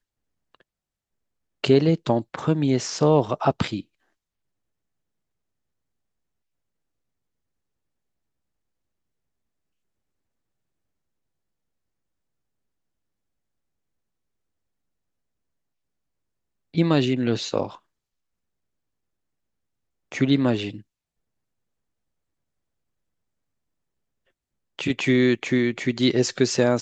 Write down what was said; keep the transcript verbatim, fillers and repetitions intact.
Quel est ton premier sort appris? Imagine le sort. Tu l'imagines. Tu, tu, tu, tu dis, est-ce que c'est un